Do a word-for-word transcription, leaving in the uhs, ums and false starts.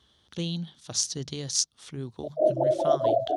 clean, fastidious, frugal and refined.